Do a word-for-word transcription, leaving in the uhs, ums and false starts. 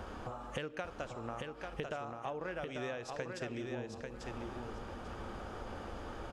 elkartasuna eta aurrera bidea eskaintzen digu.